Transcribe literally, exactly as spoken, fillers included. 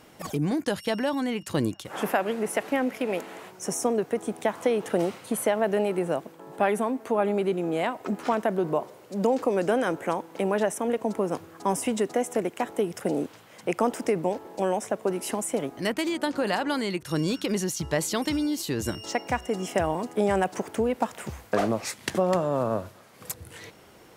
et monteur-câbleur en électronique. Je fabrique des circuits imprimés. Ce sont de petites cartes électroniques qui servent à donner des ordres. Par exemple, pour allumer des lumières ou pour un tableau de bord. Donc, on me donne un plan et moi, j'assemble les composants. Ensuite, je teste les cartes électroniques. Et quand tout est bon, on lance la production en série. Nathalie est incollable en électronique, mais aussi patiente et minutieuse. Chaque carte est différente et il y en a pour tout et partout. Elle ne marche pas.